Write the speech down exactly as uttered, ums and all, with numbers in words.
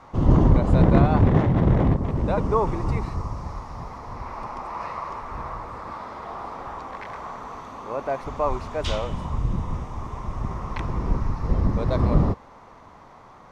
Красота! Так долго летишь. Вот так, что повыше казалось. Вот так можно.